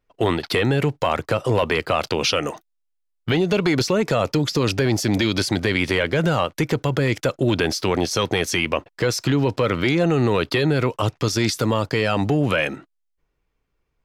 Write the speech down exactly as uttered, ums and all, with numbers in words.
un ķemeru parka labiekārtošanu. Viņa darbības laikā tūkstoš deviņsimt divdesmit devītajā gadā tika pabeigta ūdenstorņa celtniecība, kas kļuva par vienu no ķemeru atpazīstamākajām būvēm.